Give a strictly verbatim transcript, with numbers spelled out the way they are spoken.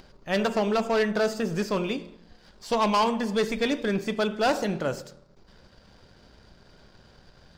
and the formula for interest is this only. So amount is basically principal plus interest.